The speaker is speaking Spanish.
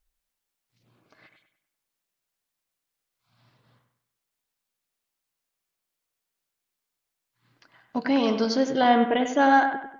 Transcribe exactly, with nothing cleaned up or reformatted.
Ok, entonces la empresa